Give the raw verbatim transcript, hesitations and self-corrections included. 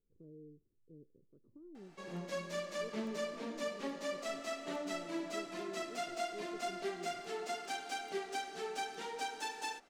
plays for clients.